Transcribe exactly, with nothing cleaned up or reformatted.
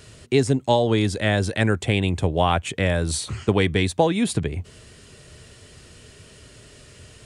isn't always as entertaining to watch as the way baseball used to be.